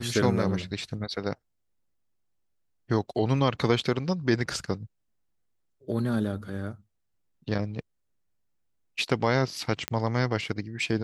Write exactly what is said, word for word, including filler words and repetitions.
Bir şey olmaya İşlerinden mi? başladı işte mesela. Yok, onun arkadaşlarından beni kıskanıyor. O ne alaka ya? Yani işte bayağı saçmalamaya başladı gibi bir şeydi.